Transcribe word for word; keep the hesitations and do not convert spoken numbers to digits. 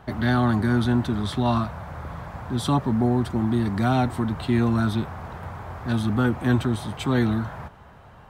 back down and goes into the slot. This upper board is going to be a guide for the keel as it as the boat enters the trailer.